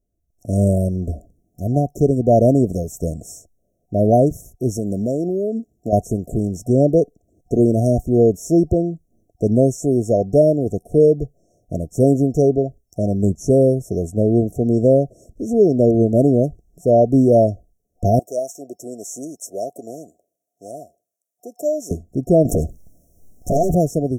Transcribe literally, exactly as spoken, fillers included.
And I'm not kidding about any of those things. My wife is in the main room watching Queen's Gambit, three and a half year old sleeping, the nursery is all done with a crib and a changing table and a new chair, so there's no room for me there. There's really no room anywhere, so I'll be uh, podcasting between the sheets. Welcome in. Yeah. Get cozy. Get comfy. I love how some of the